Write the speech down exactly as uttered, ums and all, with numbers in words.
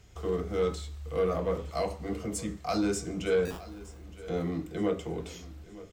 gehört, oder aber auch im Prinzip alles im Jazz, ähm, immer tot.